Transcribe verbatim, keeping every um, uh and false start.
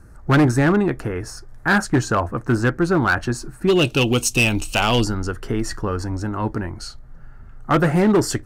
When examining a case, ask yourself if the zippers and latches feel like they'll withstand thousands of case closings and openings. Are the handles secure?